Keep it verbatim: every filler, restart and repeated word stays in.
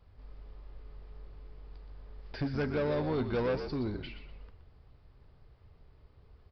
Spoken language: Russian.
Ты за головой голосуешь.